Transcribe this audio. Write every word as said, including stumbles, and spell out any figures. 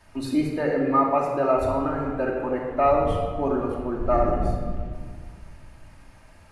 Pusiste en mapas de la zona interconectados por los portales.